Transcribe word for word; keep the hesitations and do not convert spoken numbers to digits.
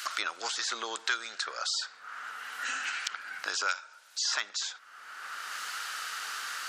You know, what is the Lord doing to us? There's a sense